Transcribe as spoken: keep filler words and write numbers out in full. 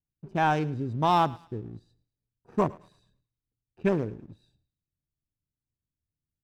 Italians as mobsters, crooks, killers.